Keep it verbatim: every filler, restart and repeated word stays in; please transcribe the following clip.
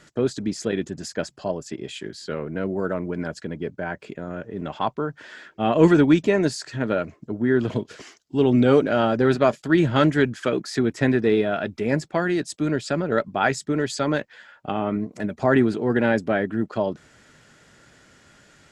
supposed to be slated to discuss policy issues. So no word on when that's going to get back uh, in the hopper. Uh, over the weekend, this is kind of a, a weird little little note. Uh, there was about three hundred folks who attended a, a dance party at Spooner Summit or up by Spooner Summit. Um, and the party was organized by a group called